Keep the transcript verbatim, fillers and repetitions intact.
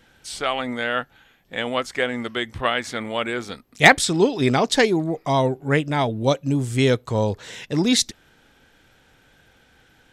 selling there and what's getting the big price and what isn't. Absolutely. And I'll tell you uh, right now what new vehicle, at least